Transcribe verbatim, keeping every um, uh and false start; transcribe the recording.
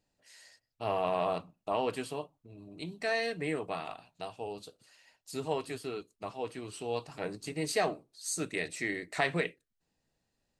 啊、然后我就说，嗯，应该没有吧。然后之之后就是，然后就说他可能今天下午四点去开会。